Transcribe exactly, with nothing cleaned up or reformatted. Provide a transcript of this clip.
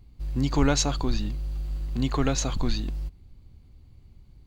Nicolas Sarkozy. Nicolas Sarkozy.